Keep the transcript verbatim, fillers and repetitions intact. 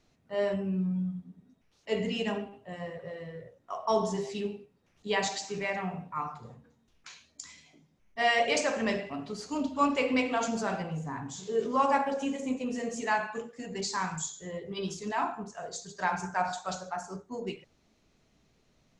um, aderiram uh, uh, ao desafio e acho que estiveram à altura. Uh, este é o primeiro ponto. O segundo ponto é como é que nós nos organizamos. Uh, logo à partida sentimos a necessidade, porque deixámos, uh, no início não, estruturámos a tal resposta para a saúde pública,